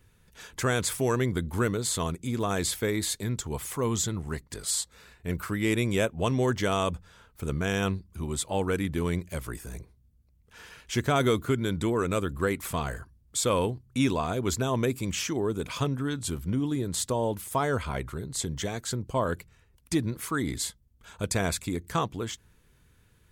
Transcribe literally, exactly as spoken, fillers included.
transforming the grimace on Eli's face into a frozen rictus, and creating yet one more job for the man who was already doing everything. Chicago couldn't endure another great fire, so Eli was now making sure that hundreds of newly installed fire hydrants in Jackson Park didn't freeze, a task he accomplished